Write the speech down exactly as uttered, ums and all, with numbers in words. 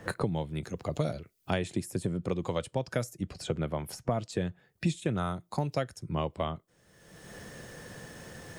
komowni kropka p l. A jeśli chcecie wyprodukować podcast i potrzebne wam wsparcie, piszcie na kontakt małpa